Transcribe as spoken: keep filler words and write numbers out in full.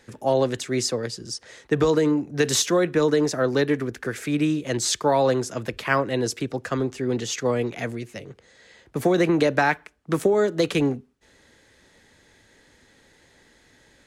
all of its resources. The building, the destroyed buildings are littered with graffiti and scrawlings of the Count and his people coming through and destroying everything. Before they can get back, before they can